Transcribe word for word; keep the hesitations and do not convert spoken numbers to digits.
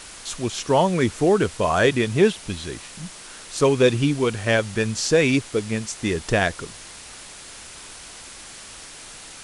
was strongly fortified in his position so that he would have been safe against the attack of